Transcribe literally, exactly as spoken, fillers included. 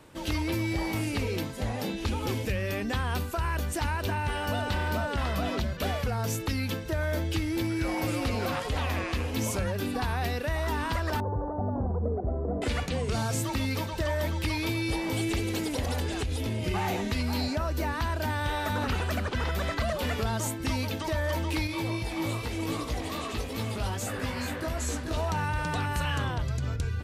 Chi te n'ha farzata? Plastic turkey, serta e reala. Plastic turkey, Indio Yara. Plastic turkey, plastic Costco.